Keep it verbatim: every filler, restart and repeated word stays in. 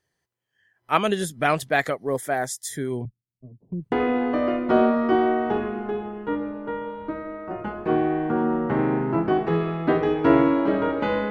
I'm going to just bounce back up real fast to...